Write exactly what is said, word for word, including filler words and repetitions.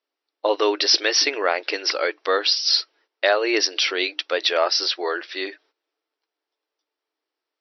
Although dismissing Rankin's outbursts, Ellie is intrigued by Joss's worldview.